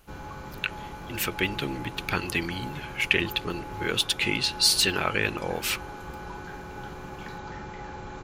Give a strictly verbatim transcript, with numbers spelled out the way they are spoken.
In Verbindung mit Pandemien stellt man Worst-Case-Szenarien auf.